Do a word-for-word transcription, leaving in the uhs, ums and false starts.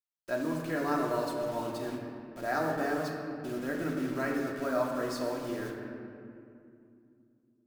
that North Carolina loss was one ten, but Alabama's, you know, they're going to be right in the playoff race all year.